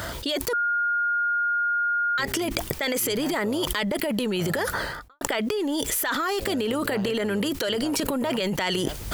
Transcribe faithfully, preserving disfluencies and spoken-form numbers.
ఎత్తు అథ్లెట్ తన శరీరాన్ని అడ్డకడ్డీ మీదుగా ఆ కడ్డీని సహాయక నిలువు కడ్డీల నుండి తొలగించకుండా గెంతాలి.